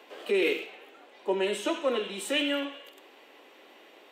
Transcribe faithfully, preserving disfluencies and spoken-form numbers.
que comenzó con el diseño